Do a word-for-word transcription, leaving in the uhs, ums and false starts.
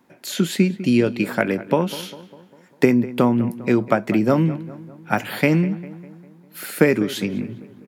Susi dioti halepos, tenton eupatridon, argen, ferusin.